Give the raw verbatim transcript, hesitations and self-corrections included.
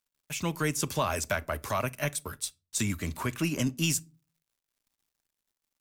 Professional grade supplies backed by product experts, so you can quickly and easily